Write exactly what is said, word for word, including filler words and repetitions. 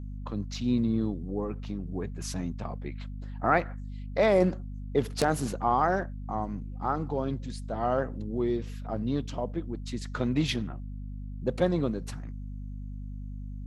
continue working with the same topic. All right. And if chances are, um, I'm going to start with a new topic, which is conditional, depending on the time.